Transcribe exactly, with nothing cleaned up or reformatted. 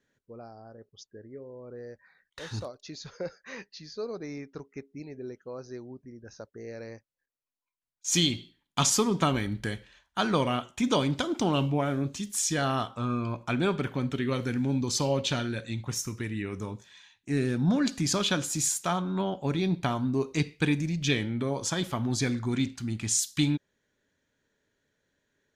Polare, posteriore, non so, ci, so- ci sono dei trucchettini, delle cose utili da sapere. Sì, assolutamente. Allora, ti do intanto una buona notizia, eh, almeno per quanto riguarda il mondo social in questo periodo. Eh, molti social si stanno orientando e prediligendo, sai, i famosi algoritmi che spingono